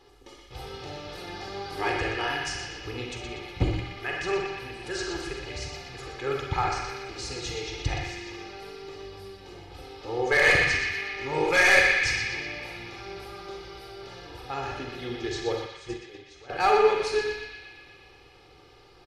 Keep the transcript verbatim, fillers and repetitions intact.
Right then, lads, we need to be in peak mental and physical fitness if we're going to pass the association test. Move it! Move it! I think you just want to fit in. Well, now, Robson.